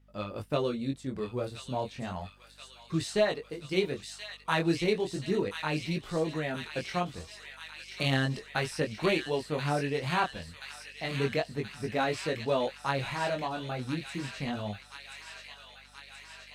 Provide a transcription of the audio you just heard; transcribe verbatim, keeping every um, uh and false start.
uh, a fellow YouTuber who has a small channel, who said, David, I was able to do it. I deprogrammed a Trumpist. And I said, great, well, so how did it happen? And the, the, the guy said, well, I had him on my YouTube channel